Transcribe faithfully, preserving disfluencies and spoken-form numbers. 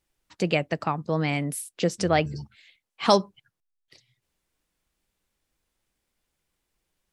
to get the compliments, just to like help